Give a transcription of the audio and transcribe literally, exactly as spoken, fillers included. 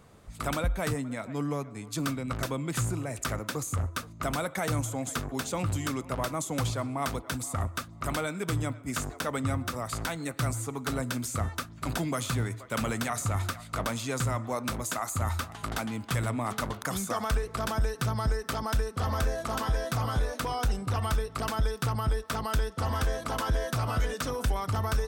Tamalakayanya no lordly, jungle na kaba mix the light kada bassa. Tamalakayan songs, which sound to you tabana son shama but timsa. Tamala nibanyam peace, kabanyam brush, anya can sabagala nimsa. Nkumba jiri, tamalanyasa, kabanjiaza boad no basasa. Anim pelama kabakasa. Tamale, tamale, tamale, tamale, tamale, tamale, tamale, born in tamale, tamale, tamale, tamale, tamale, tamale, tamale, two for tamale,